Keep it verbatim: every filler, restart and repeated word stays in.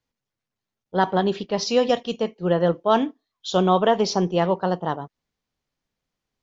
La planificació i arquitectura del pont són obra de Santiago Calatrava.